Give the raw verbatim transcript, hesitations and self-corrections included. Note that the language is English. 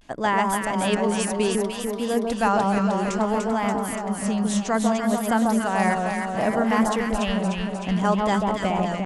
At last, unable to speak, he looked about him with a troubled glance, and seemed struggling with some desire that overmastered pain and held death at bay.